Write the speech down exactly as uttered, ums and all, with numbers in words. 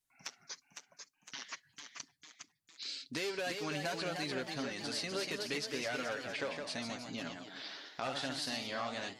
David Icke, when he talks about these reptilians, it seems like it's basically out of our control. Same with, you know, Alex Jones saying you're all going to